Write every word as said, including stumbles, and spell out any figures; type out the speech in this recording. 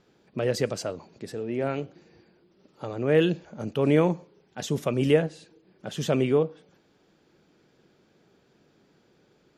Vaya si ha pasado. Que se lo digan a Manuel, a Antonio, a sus familias, a sus amigos.